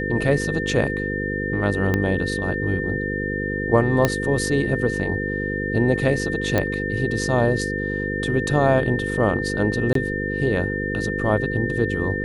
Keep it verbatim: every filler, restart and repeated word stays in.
In case of a check, Mazarin made a slight movement, one must foresee everything. In the case of a check, he decides to retire into France and to live here as a private individual